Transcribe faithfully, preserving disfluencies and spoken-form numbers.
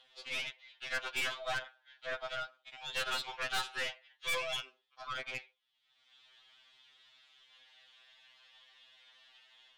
Sí, llega tu día a jugar, pero cuando ya te los completaste, ¿ahora qué?